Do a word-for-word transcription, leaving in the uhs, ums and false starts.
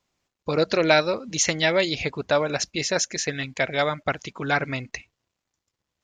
Por otro lado, diseñaba y ejecutaba las piezas que se le encargaban particularmente.